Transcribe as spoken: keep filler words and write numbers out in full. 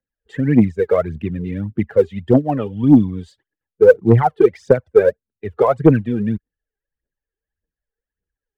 opportunities that God has given you, because you don't want to lose the, we have to accept that if God's going to do a new